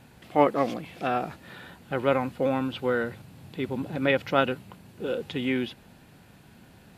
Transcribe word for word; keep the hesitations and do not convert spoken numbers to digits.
part only. Uh, I read on forums where people may have tried to, uh, to use